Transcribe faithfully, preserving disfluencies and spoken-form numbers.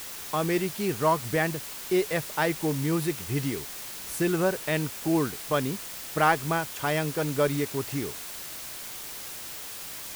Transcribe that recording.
अमेरिकी rock band एएफआईको music video silver and cold पनि प्रागमा छायाङ्कन गरिएको थियो।